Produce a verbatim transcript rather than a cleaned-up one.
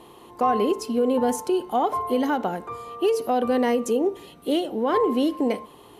College, University of Allahabad is organizing a one-week